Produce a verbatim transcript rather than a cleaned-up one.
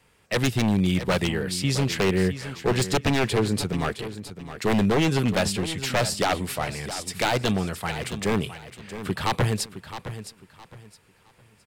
Everything you need, whether you're a seasoned trader or just dipping your toes into the market. Join the millions of investors who trust Yahoo Finance to guide them on their financial journey. Free comprehensive, free comprehensive, free comprehensive.